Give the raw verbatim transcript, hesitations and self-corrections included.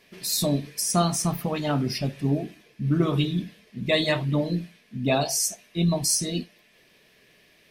sont Saint-Symphorien-le-Château, Bleury, Gaillardon, Gasse, Émancé.